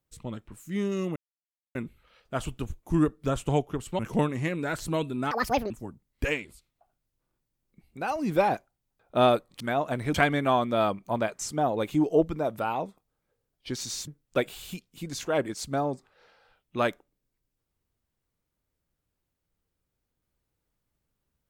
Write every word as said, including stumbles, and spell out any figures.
smelled like perfume, and that's what the crib, that's the whole crib smelled. According to him, that smell did not wash away from him for days. Not only that, uh, smell, and he'll chime in on um, on that smell. Like, he will open that valve, just to, like he he described it. It smells like